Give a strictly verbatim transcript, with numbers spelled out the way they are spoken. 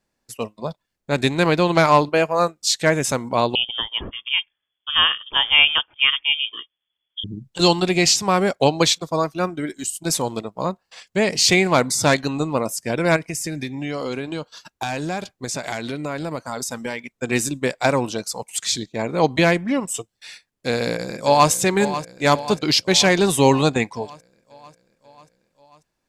zorundalar. Ya dinlemedi onu ben almaya falan şikayet etsem bağlı. Hı hı. Biz onları geçtim abi. On başında falan filan böyle üstündesin onların falan. Ve şeyin var bir saygınlığın var askerde ve herkes seni dinliyor, öğreniyor. Erler mesela erlerin haline bak abi sen bir ay gittin rezil bir er olacaksın otuz kişilik yerde. O bir ay biliyor musun? Ee, o Ee, Asyeminin o, as- o, yaptığı as- üç beş o, aylığın zorluğuna denk oldu.